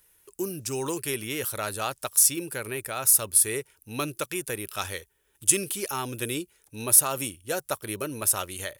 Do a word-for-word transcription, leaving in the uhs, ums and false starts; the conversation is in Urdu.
ان جوڑوں کے لیے اخراجات تقسیم کرنے کا سب سے منطقی طریقہ ہے جن کی آمدنی مساوی یا تقریباً مساوی ہے۔